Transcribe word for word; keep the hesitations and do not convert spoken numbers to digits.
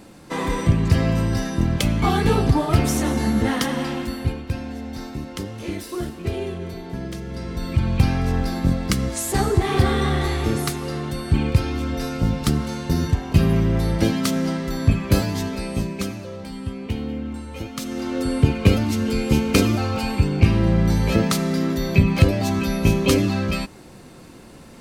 On a warm summer night, it would be so nice